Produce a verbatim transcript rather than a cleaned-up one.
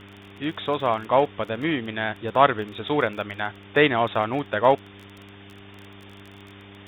Üks osa on kaupade müümine ja tarbimise suurendamine, teine osa on uute kaup-